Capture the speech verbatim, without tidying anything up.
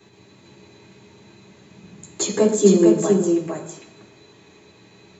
чикатило ебать